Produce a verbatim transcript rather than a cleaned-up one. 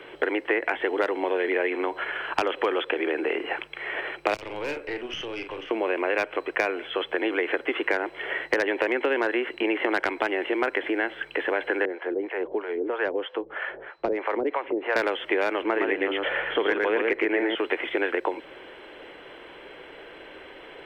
permite asegurar un modo de vida digno a los pueblos que viven de ella. Para promover el uso y consumo de madera tropical sostenible y certificada, el Ayuntamiento de Madrid inicia una campaña en cien marquesinas que se va a extender entre el veinte de julio y el dos de agosto para informar y concienciar a los ciudadanos madrileños sobre el poder que tienen en sus decisiones de compra.